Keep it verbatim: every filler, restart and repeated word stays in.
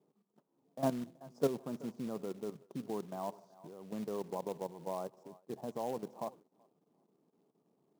And so, for instance, you know, the, the keyboard, mouse, uh, window, blah, blah, blah, blah, blah, it's, it, it has all of its hard.